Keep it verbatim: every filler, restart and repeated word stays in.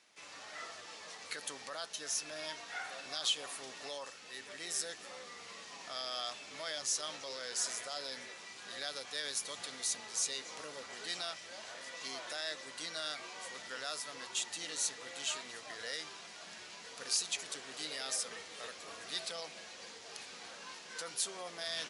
Като братя сме, нашия фолклор е близък. А, мой ансамбъл е създаден хиляда деветстотин осемдесет и първа година и тая година отбелязваме четиридесет годишен юбилей. През всичките години аз съм ръководител. Танцуваме